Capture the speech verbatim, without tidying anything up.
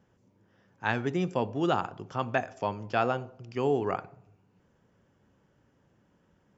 I am waiting for Bula to come back from Jalan Joran